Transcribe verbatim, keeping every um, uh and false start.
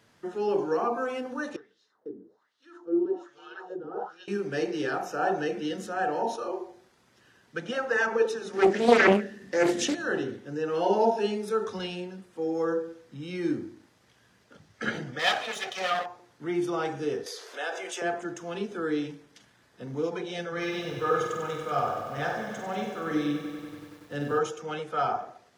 full of robbery and wickedness. You foolish one, you made the outside, make the inside also. But give that which is within as charity, and then all things are clean for you. Matthew's account reads like this. Matthew chapter twenty-three, and we'll begin reading in verse twenty-five. Matthew twenty-three and verse twenty-five.